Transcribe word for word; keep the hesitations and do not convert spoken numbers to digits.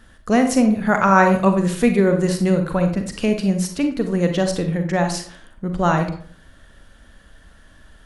Glancing her eye over the figure of this new acquaintance, Katie instinctively adjusted her dress, replied,